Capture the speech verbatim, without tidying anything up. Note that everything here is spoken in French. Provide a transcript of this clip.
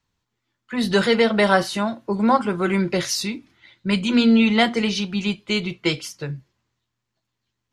Plus de réverbération augmente le volume perçu, mais diminue l'intelligibilité du texte.